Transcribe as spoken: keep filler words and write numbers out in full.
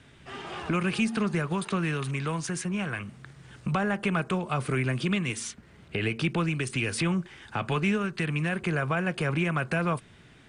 Los registros de agosto de dos mil once señalan: bala que mató a Froilán Jiménez. El equipo de investigación ha podido determinar que la bala que habría matado a